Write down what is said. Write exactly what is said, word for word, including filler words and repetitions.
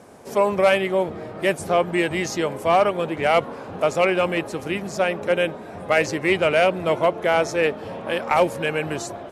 Frontreinigung. Jetzt haben wir diese Umfahrung und ich glaube, dass alle damit zufrieden sein können, weil sie weder Lärm noch Abgase aufnehmen müssen.